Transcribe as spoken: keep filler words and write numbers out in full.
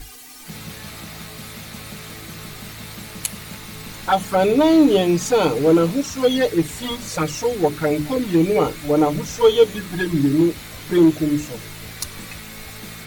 Afanan yensa wana huso ye efi saso wakankom yenu a wana huso ye bibre mienu penkum so